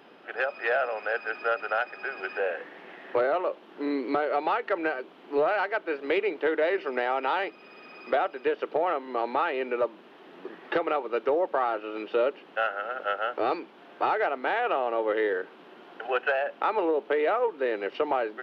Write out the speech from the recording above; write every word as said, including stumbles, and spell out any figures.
Could help you out on that. There's nothing I can do with that. Well, I might come down. Well, I got this meeting two days from now, and I ain't about to disappoint them on my end of the, coming up with the door prizes and such. Uh-huh, uh-huh. I'm, I got a mad on over here. What's that? I'm a little P O'd then if somebody's